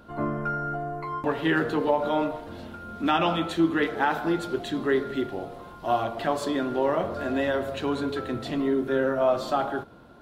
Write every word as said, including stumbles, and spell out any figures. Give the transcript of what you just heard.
We're here to welcome not only two great athletes, but two great people, uh, Kelsey and Laura, and they have chosen to continue their uh, soccer